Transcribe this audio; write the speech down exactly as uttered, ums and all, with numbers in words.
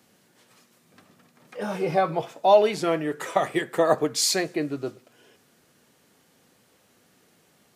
You have all these on your car, your car would sink into the